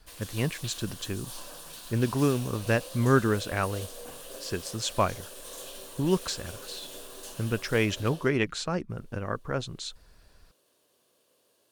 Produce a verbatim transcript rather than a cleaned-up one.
At the entrance to the tube, in the gloom of that murderous alley, sits the spider, who looks at us and betrays no great excitement at our presence.